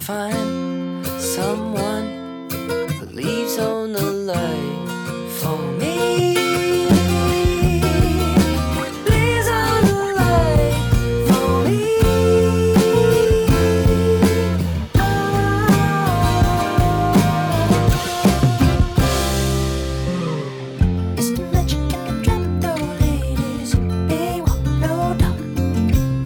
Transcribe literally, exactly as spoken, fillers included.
Find someone who leaves on the light for me. Leaves on the light for me. Oh. It's the magic and the trapdoor, ladies. They want no talk.